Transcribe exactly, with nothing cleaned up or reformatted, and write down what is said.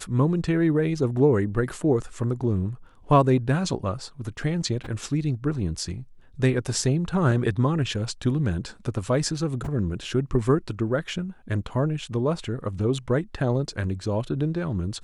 momentary rays of glory break forth from the gloom. While they dazzle us with a transient and fleeting brilliancy, they at the same time admonish us to lament that the vices of government should pervert the direction and tarnish the luster of those bright talents and exalted endowments